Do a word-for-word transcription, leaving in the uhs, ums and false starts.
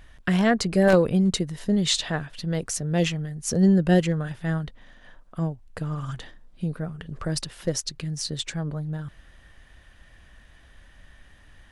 I had to go into the finished half to make some measurements, and in the bedroom I found... Oh, God, he groaned and pressed a fist against his trembling mouth.